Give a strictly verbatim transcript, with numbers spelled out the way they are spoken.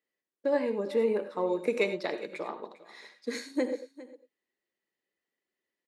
对，我觉得有好，我可以跟你讲一个 drama，就是